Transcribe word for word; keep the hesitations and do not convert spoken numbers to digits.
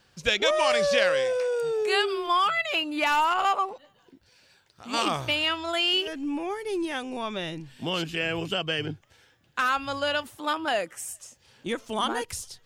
Good morning, Sherry. Good morning, y'all. Hey, uh, family. Good morning, young woman. Morning, Sherry. What's up, baby? I'm a little flummoxed. You're flummoxed?